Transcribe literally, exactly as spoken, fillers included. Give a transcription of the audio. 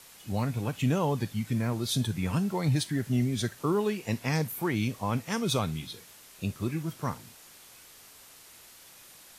wanted to let you know that you can now listen to the ongoing history of new music early and ad-free on Amazon Music, included with Prime.